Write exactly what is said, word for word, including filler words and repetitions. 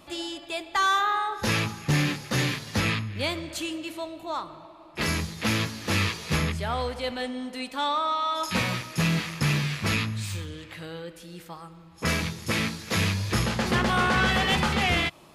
地颠倒，年轻的疯狂，小姐们对他时刻提防。